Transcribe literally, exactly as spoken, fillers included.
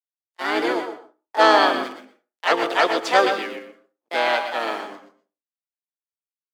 I know. Um, I will, I will tell you that, um,